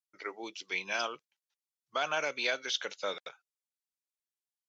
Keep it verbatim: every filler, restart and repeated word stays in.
rebuig veïnal va anar aviat descartada.